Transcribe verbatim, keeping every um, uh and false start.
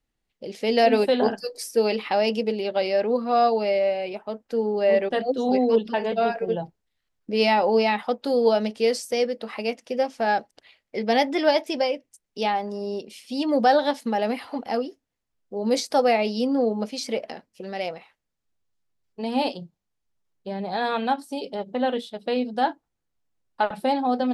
الفيلر الفيلر والبوتوكس والحواجب اللي يغيروها ويحطوا رموش والتاتو ويحطوا والحاجات دي شعر كلها. بيع- ويحطوا مكياج ثابت وحاجات كده. فالبنات دلوقتي بقت يعني في مبالغة في ملامحهم قوي، ومش طبيعيين، ومفيش رقة في الملامح. نهائي. يعني انا عن نفسي فيلر الشفايف ده حرفيا هو ده من